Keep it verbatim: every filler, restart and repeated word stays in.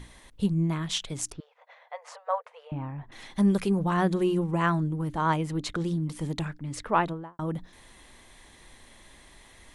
He gnashed his teeth, and smote the air, and looking wildly round with eyes which gleamed through the darkness, cried aloud,